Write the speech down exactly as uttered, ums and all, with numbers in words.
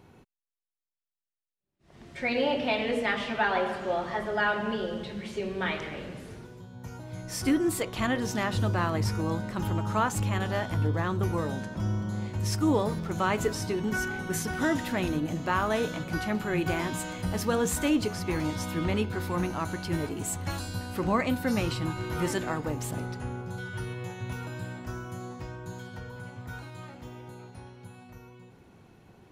Training at Canada's National Ballet School has allowed me to pursue my dreams. Students at Canada's National Ballet School come from across Canada and around the world. The school provides its students with superb training in ballet and contemporary dance, as well as stage experience through many performing opportunities. For more information, visit our website.